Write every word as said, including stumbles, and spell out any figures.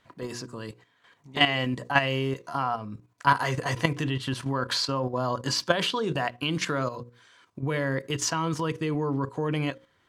basically. Yeah. And I, um, I, I think that it just works so well, especially that intro where it sounds like they were recording it